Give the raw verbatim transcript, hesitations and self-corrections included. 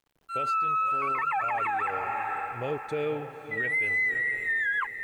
Bustin' Fur Audio. Moto Rippin'.